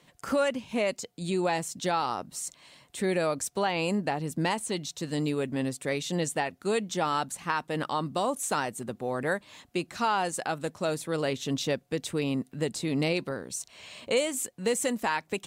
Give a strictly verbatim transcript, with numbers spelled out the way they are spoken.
could hit U S jobs. Trudeau explained that his message to the new administration is that good jobs happen on both sides of the border because of the close relationship between the two neighbors. Is this, in fact, the